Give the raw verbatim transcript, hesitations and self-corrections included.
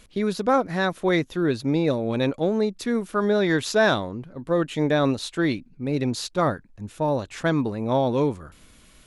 He was about halfway through his meal when an only too familiar sound, approaching down the street, made him start and fall a-trembling all over.